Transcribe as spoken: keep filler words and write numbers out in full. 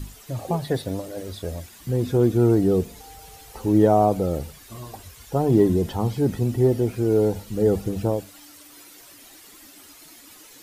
那画些什么那个时候？那时候就是有涂鸦的，哦、当然也也尝试拼贴，就是没有焚烧。